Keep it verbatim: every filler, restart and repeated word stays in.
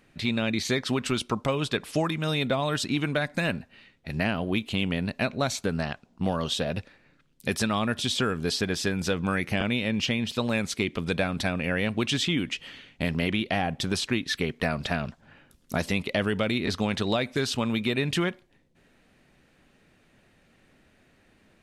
nineteen ninety-six, which was proposed at forty million dollars even back then. And now we came in at less than that, Morrow said. It's an honor to serve the citizens of Murray County and change the landscape of the downtown area, which is huge, and maybe add to the streetscape downtown. I think everybody is going to like this when we get into it.